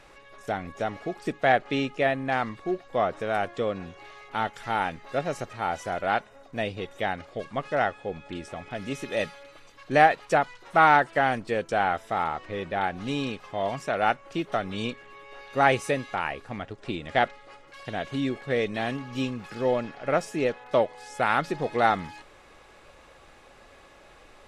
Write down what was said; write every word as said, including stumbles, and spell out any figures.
สั่งจำคุกสิบแปดปีแกนนำผู้ก่อจลาจลอาคารรัฐสภาสหรัฐในเหตุการณ์หกมกราคมปีสองพันยี่สิบเอ็ดและจับตาการเจรจาฝ่าเพดานหนี้ของสหรัฐที่ตอนนี้ใกล้เส้นตายเข้ามาทุกทีนะครับขณะที่ยูเครนนั้นยิงโดรนรัสเซียตกสามสิบหกลำ